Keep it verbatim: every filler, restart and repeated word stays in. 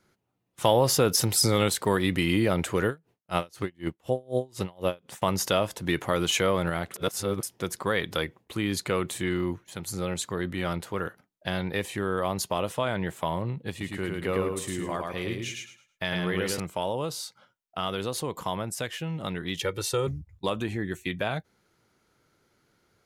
Follow us at Simpsons underscore E B E on Twitter. Uh, that's where we do polls and all that fun stuff to be a part of the show, interact. That's uh, that's, that's great. Like, please go to Simpsons underscore E B E on Twitter. And if you're on Spotify on your phone, if you, if you could, could go, go to, to our page and, and rate us and follow us. Uh, there's also a comment section under each episode. Love to hear your feedback.